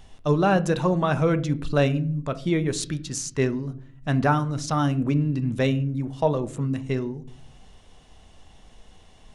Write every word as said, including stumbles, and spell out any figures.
O lads, at home I heard you plain, but here your speech is still, and down the sighing wind in vain you hollo from the hill.